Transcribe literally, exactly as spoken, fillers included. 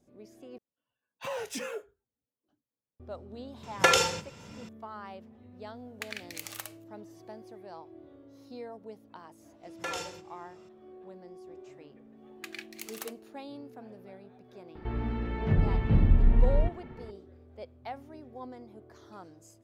received, but we have sixty-five young women from Spencerville here with us as part of our women's retreat. We've been praying from the very beginning that the goal would be that every woman who comes